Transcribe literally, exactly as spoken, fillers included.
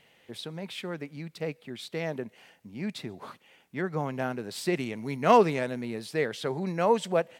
So make sure that you take your stand, and you two, you're going down to the city, and we know the enemy is there. So who knows what